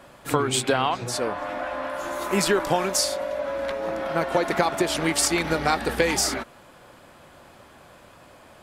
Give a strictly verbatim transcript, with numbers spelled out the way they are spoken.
First down. So easier opponents, not quite the competition we've seen them have to face.